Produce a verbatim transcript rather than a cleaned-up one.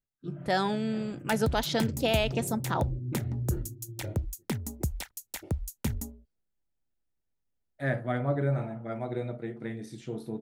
Então, mas eu tô achando que é, que é São Paulo. É, vai uma grana, né? Vai uma grana pra ir, pra ir nesses shows todos.